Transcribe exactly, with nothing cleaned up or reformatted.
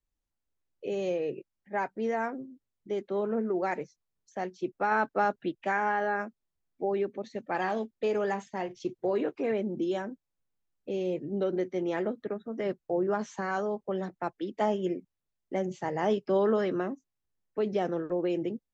eh, rápida de todos los lugares. Salchipapa, picada, pollo por separado, pero la salchipollo que vendían, eh, donde tenían los trozos de pollo asado con las papitas y el- la ensalada y todo lo demás, pues ya no lo venden.